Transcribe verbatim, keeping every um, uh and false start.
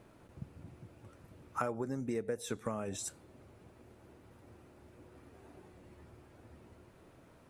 I wouldn't be a bit surprised.